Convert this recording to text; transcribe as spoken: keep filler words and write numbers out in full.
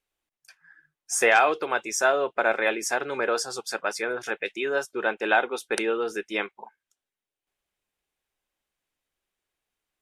Se ha automatizado para realizar numerosas observaciones repetidas durante largos periodos de tiempo.